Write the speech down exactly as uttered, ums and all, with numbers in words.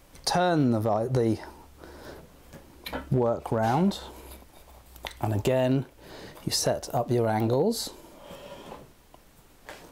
turn the, the work round, and again you set up your angles.